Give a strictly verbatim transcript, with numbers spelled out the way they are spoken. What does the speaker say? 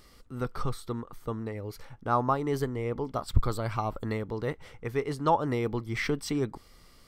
the custom thumbnails. Now mine is enabled, that's because I have enabled it. If it is not enabled, you should see a